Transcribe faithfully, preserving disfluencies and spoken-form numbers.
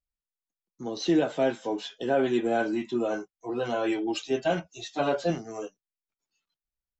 Mozilla Firefox erabili behar ditudan ordenagailu guztietan instalatzen nuen.